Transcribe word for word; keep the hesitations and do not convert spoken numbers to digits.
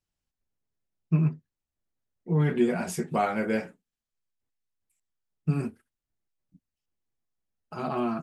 Mhm. Widih, asik banget ya. Hmm. Heeh.